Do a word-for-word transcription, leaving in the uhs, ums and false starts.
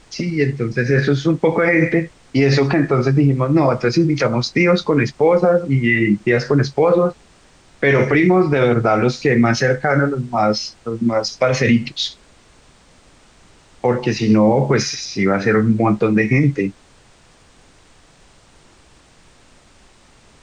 Sí, entonces eso es un poco de gente y eso que entonces dijimos, no, entonces invitamos tíos con esposas y tías con esposos, pero primos de verdad los que más cercanos, los más, los más parceritos, porque si no, pues sí va a ser un montón de gente.